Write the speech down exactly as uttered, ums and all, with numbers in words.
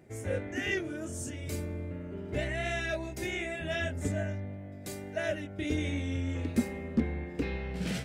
said they will see. There will be an answer. Let it be.